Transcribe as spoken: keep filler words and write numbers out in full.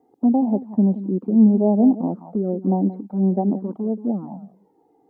When they had finished eating, Noureddin asked the old man to bring them a bottle of wine.